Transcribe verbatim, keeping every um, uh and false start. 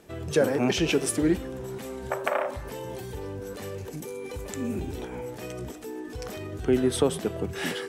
جرأت ايش انت تستوري؟ پهلی ساس دقیق